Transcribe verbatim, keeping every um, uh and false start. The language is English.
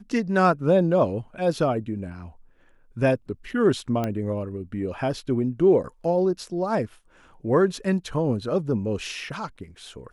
did not then know, as I do now, that the purest-minding automobile has to endure all its life words and tones of the most shocking sort.